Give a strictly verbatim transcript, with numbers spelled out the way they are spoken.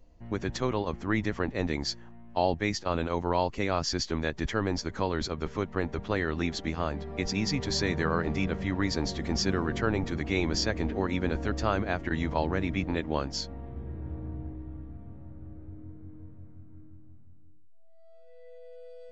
with a total of three different endings, all based on an overall chaos system that determines the colors of the footprint the player leaves behind. It's easy to say there are indeed a few reasons to consider returning to the game a second or even a third time after you've already beaten it once.